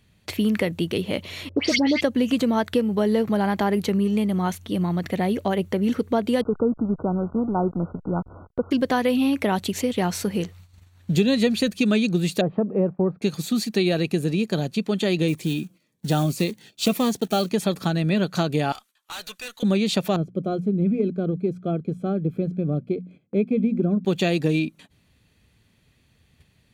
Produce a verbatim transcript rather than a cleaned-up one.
तदफीन कर दी गई है। इससे पहले तबलीगी जमात के मुबल्लिग मौलाना तारिक जमील ने नमाज की इमामत कराई और एक तवील खुतबा दिया जो कई टीवी चैनल्स में लाइव नशर किया। तफसील बता रहे हैं कराची से रियाज सुहेल। जुनेद जमशेद की मई गुज़िश्ता शब एयरपोर्ट के खुसूसी तैयारे के जरिए कराची पहुंचाई गई थी, जहां उसे शफा अस्पताल के सर्दखाने में रखा गया। आज दोपहर को मई शफा अस्पताल से नेवी एहलकारों के स्क्वाड के साथ डिफेंस में वाक़े ए के डी ग्राउंड पहुंचाई गई।